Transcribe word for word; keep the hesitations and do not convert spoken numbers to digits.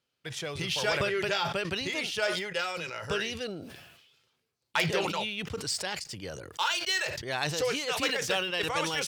It shows he shut whatever. you but, down. But, but even, he shut you down in a hurry. But even... I don't know. You, you put the stacks together. I did it. Yeah, I said so he, if like he'd have done it, I'd have been like,